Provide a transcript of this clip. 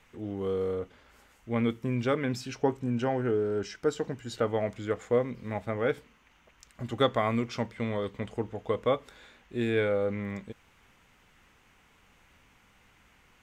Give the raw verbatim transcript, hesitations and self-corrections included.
ou, euh, ou un autre ninja, même si je crois que ninja, euh, je suis pas sûr qu'on puisse l'avoir en plusieurs fois, mais enfin bref. En tout cas, par un autre champion euh, contrôle, pourquoi pas. Et... Euh,